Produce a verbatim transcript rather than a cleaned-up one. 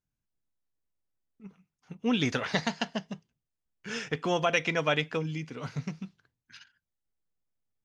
Un litro. Es como para que no parezca un litro.